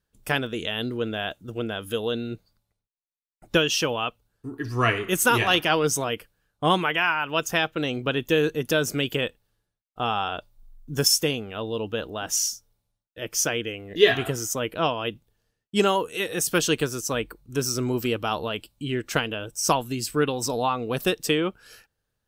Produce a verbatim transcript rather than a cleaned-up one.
kind of the end when that when that villain does show up. Right. It's not yeah. like I was like, oh my god, what's happening? But it does it does make it uh the sting a little bit less exciting. Yeah. Because it's like, oh, I you know, especially because it's like this is a movie about like you're trying to solve these riddles along with it too.